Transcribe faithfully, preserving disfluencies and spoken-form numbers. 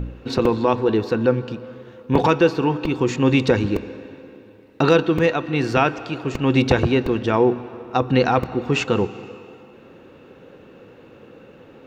सल्लल्लाहु अलैहि वसल्लम की मुक़द्दस रूह की खुशनुदी चाहिए। अगर तुम्हें अपनी ज़ात की खुशनुदी चाहिए तो जाओ अपने आप को खुश करो।